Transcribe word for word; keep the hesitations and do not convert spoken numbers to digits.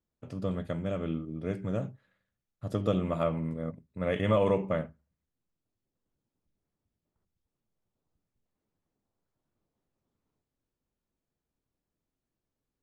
هتفضل مكملة بالريتم ده، هتفضل مع- م- منيمة أوروبا يعني.